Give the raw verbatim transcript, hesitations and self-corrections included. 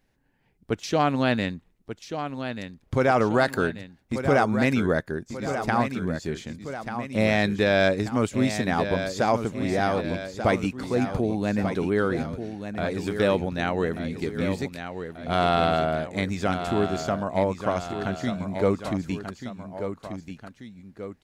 But Sean Lennon, but Sean Lennon put out a Sean record. Lennon, He's put, put out, out many records. He's a talented musician. And uh, his most recent and, album, uh, South of Reality, uh, by the Claypool Lennon Delirium, uh, is available now wherever you get music. Uh, and he's on tour this summer all across the country. You can go to the. You can go to the country. You can go